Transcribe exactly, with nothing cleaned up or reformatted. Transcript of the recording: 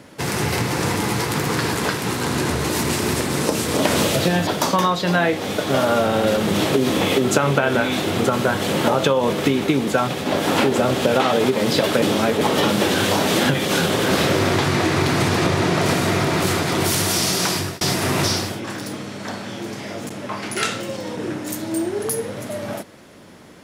现在送到现在，呃，五五张单了，五张单，然后就第第五张，第五张得到了一点小费，另外一点